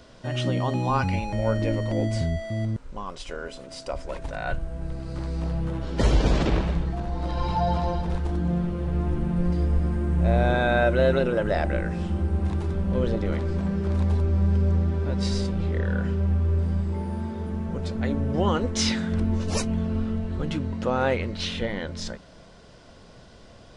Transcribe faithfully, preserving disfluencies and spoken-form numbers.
actually unlocking more difficult monsters and stuff like that. Uh, blah, blah, blah, blah, blah. What was I doing? Let's see here. What I want... I'm going to buy enchants. I